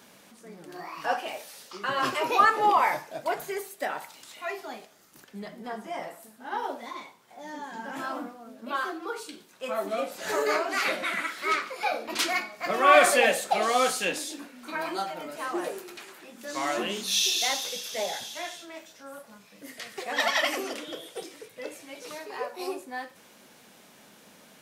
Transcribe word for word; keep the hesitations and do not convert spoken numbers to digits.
Okay. Um, and one more. What's this stuff? Toy slate. No, no, this. Oh, that. Uh, um, it's a mushy. It's, it's corrosive. Corrosive. Corrosive. Carly's going to tell us. Carly? That's, it's there. This mixture. This mixture of apples, nuts,